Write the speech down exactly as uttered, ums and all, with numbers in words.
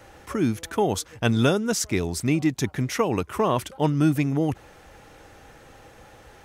approved course and learn the skills needed to control a craft on moving water.